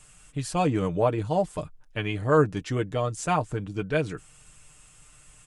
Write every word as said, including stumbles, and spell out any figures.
He saw you in Wadi Halfa, and he heard that you had gone south into the desert.